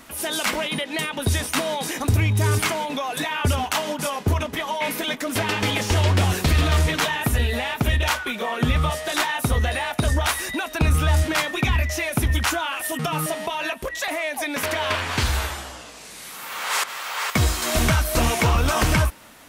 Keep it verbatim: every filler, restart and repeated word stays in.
Celebrated now is just wrong. I'm three times stronger, louder, older. Put up your arms till it comes out of your shoulder. Fill up your glass and laugh it up. We gon' live up the last so that after us, nothing is left, man. We got a chance if you try. So that's a baller, put your hands in the sky.